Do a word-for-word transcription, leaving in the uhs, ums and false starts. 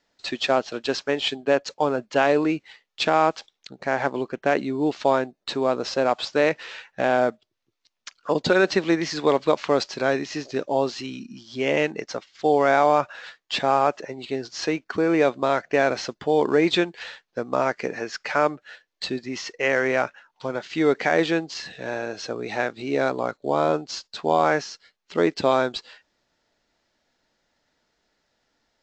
two charts that I just mentioned. That's on a daily chart. Okay, have a look at that. You will find two other setups there. Uh, Alternatively, this is what I've got for us today. This is the Aussie Yen. It's a four hour chart, and you can see clearly I've marked out a support region. The market has come to this area on a few occasions. Uh, so we have here like once, twice, three times.